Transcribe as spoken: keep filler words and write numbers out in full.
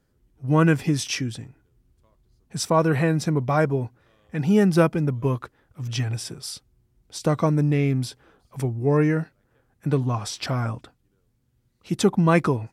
one of his choosing. His father hands him a Bible, and he ends up in the book of Genesis, stuck on the names of a warrior and a lost child. He took Michael